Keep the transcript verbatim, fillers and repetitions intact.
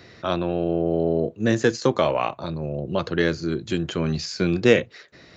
あの、面接とかは、あの、まあ、とりあえず順調に進んで、